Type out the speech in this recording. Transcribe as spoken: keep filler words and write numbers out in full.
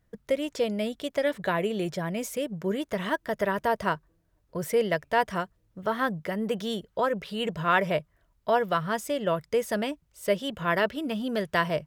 उत्तरी चेन्नई की तरफ गाड़ी ले जाने से बुरी तरह कतराता था। उसे लगता था वहाँ गंदगी और भीड़ भाड़ है और वहाँ से लौटते समय सही भाड़ा भी नहीं मिलता है।